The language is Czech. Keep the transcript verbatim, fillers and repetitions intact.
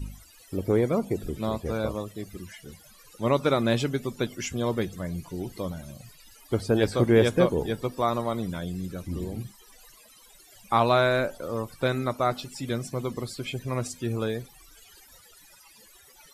No to je velký průšvih. No to je velký průšvih. Ono teda ne, že by to teď už mělo být venku, to ne. To se neshoduje s tebou. Je to plánovaný na jiný datum. Hmm. Ale v ten natáčecí den jsme to prostě všechno nestihli.